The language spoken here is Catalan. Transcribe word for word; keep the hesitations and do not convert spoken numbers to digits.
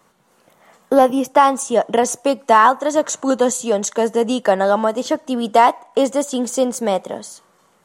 La distància respecte a altres explotacions que es dediquen a la mateixa activitat és de cinc-cents metres.